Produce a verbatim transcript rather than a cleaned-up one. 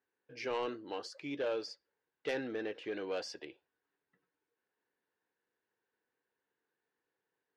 John Mosqueda's ten minute University.